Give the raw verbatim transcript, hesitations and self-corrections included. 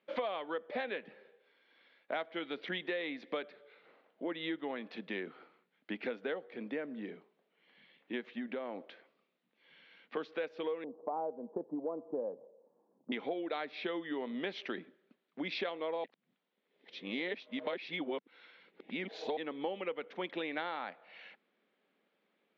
uh, repented after the three days, but what are you going to do? Because they'll condemn you if you don't. First Thessalonians five and fifty-one said, behold, I show you a mystery. We shall not all in a moment of a twinkling eye.